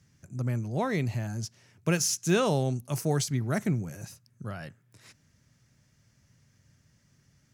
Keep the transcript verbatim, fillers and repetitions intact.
The Mandalorian has, but it's still a force to be reckoned with. Right.